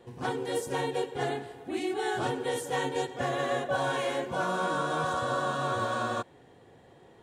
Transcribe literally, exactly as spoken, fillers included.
Understand it better, we will understand it better by and by.